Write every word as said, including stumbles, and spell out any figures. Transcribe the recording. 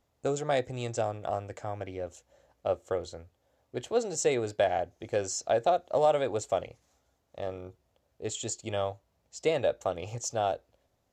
those are my opinions on, on the comedy of, of Frozen, which wasn't to say it was bad, because I thought a lot of it was funny, and it's just, you know, stand-up funny. It's not